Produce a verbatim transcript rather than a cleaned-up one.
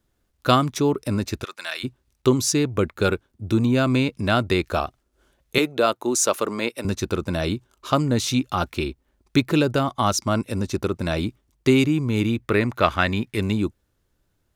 കാംചോർ എന്ന ചിത്രത്തിനായി തുമ്സേ ബഡ്കർ ദുനിയാ മേ നാ ദേഖാ, ഏക് ഡാകു സഫർ മേ എന്ന ചിത്രത്തിനായി ഹംനശി ആകേ, പിഘലതാ ആസ്മാൻ എന്ന ചിത്രത്തിനായി തേരി മേരി പ്രേം കഹാനി എന്നീ യു